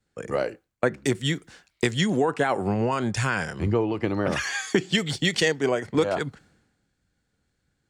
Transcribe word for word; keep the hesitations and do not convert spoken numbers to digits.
Right. Like if you if you work out one time and go look in the mirror, you you can't be like, look yeah. at